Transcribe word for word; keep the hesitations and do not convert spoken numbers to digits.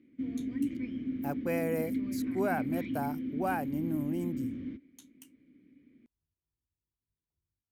Àpẹẹrẹ square mẹ́ta wà nínú ríǹgì.